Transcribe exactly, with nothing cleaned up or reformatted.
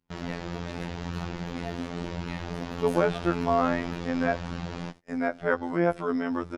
the western line in that in that pair, but we have to remember that